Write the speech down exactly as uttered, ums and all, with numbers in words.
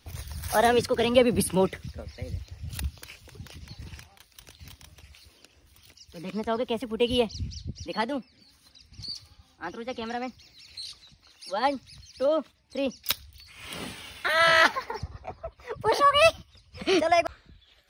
और हम इसको करेंगे अभी विस्फोट। तो देखना चाहोगे कैसे फूटेगी ये, दिखा दूं? हाथ रुक जा camera man, one two three, push हो गई। चलो एक